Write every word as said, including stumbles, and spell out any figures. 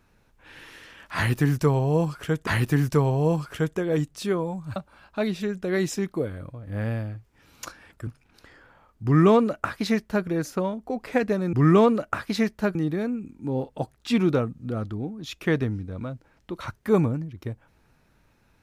아이들도 그럴 아이들도 그럴 때가 있죠. 하기 싫을 때가 있을 거예요. 예. 그, 물론 하기 싫다 그래서 꼭 해야 되는 물론 하기 싫다 일은 뭐 억지로라도 시켜야 됩니다만 또 가끔은 이렇게